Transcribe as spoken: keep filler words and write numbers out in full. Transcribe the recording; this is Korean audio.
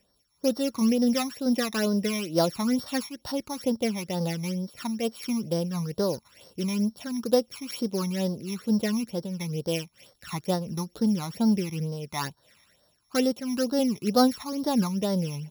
호주 국민운동 수은자 가운데 여성은 사십팔 퍼센트에 해당하는 삼백오십사 명으로 이는 천구백칠십오 년 이 훈장이 제정된 이래 가장 높은 여성 비율입니다. 헐리 총독은 이번 사은자 명단에